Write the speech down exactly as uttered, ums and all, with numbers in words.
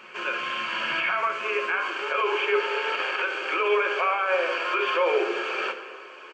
Charity and fellowship that glorify the soul.